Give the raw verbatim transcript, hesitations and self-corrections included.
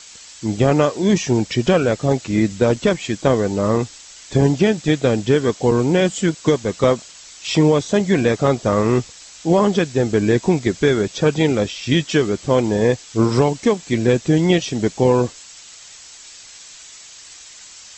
Jana Ushun Chita Lakanki, the Japshi Tavenang, Tengen Titan Jebe Coronesu Gobekap, Shinwa Sanju Lakantang, Wanja Dembe Lekungi Peve charging la Shi Jebetone, Rokyopki Letunyeshimbe Kor.